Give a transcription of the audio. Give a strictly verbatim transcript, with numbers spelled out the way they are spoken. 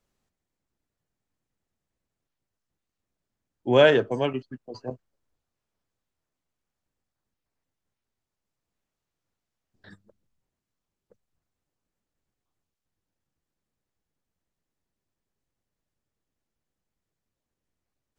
Ouais, il y a pas mal de trucs comme ça.